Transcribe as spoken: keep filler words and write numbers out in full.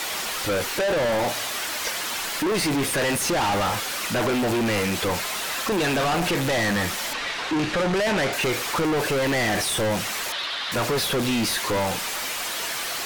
però lui si differenziava da quel movimento, quindi andava anche bene. Il problema è che quello che è emerso da questo disco